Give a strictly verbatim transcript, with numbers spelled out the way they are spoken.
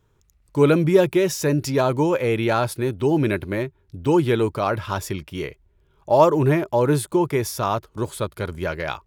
Colombia کے Santiago Arias نے دو minute میں دو یلو کارڈ حاصل کیے اور انہیں اوریزکو کے ساتھ رخصت کر دیا گیا۔